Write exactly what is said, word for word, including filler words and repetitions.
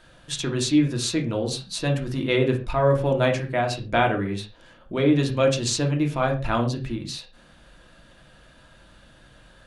To receive the signals sent with the aid of powerful nitric acid batteries weighed as much as seventy-five pounds apiece.